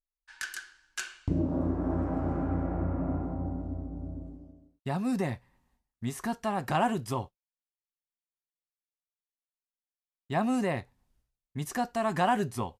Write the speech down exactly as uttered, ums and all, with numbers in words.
やむで見つかったらガラるぞ。やむで見つかったらガラるぞ。